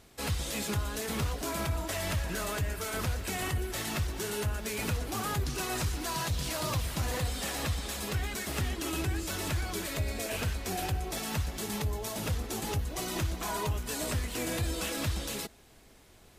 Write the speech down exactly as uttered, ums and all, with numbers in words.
She's not in my world, not ever again. Will I be the one that's not your friend? Baby, can you listen to me? I want this to you.